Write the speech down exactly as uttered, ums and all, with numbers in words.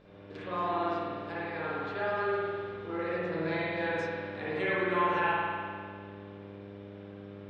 From Pentagon Challenge, we're into lane dance, and here we go.